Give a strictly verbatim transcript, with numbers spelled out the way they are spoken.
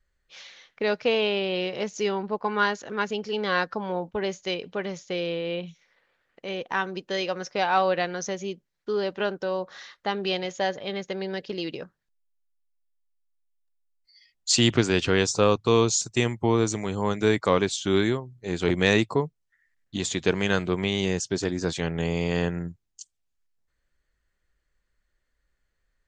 Creo que estoy un poco más, más inclinada como por este, por este eh, ámbito, digamos que ahora no sé si tú de pronto también estás en este mismo equilibrio. Sí, pues de hecho había estado todo este tiempo desde muy joven dedicado al estudio. Eh, soy médico y estoy terminando mi especialización en